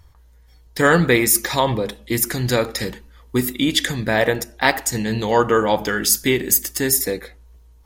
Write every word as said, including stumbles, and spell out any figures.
Turn-based combat is conducted, with each combatant acting in order of their speed statistic.